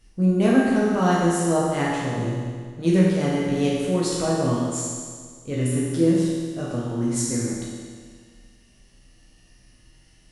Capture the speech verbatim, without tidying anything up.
We never come by this love naturally, neither can it be enforced by laws. It is the gift of the Holy Spirit.